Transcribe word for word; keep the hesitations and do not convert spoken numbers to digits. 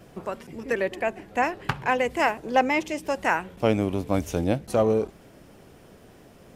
Pod buteleczka ta, ale ta, dla mężczyzn to ta. Fajne urozmaicenie. Całe